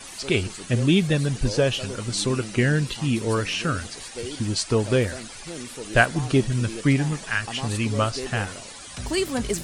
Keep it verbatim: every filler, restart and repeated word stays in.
escape and leave them in possession of a sort of guarantee or assurance that he was still there. That would give him the freedom of action that he must have. Cleveland is